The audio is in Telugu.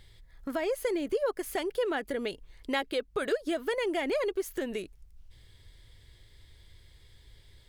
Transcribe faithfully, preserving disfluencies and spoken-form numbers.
వయసనేది ఒక సంఖ్య మాత్రమే. నాకెప్పుడూ యవ్వనంగానే అనిపిస్తుంది.